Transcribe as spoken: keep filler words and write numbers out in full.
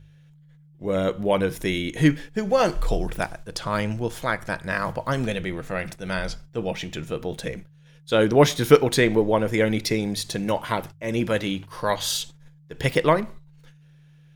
were one of the... Who, who weren't called that at the time, we'll flag that now, but I'm going to be referring to them as the Washington football team. So the Washington football team were one of the only teams to not have anybody cross the picket line.